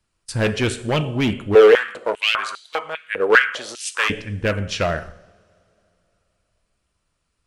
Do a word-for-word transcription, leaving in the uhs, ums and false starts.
had just one week wherein to provide his equipment and arrange his estate in Devonshire.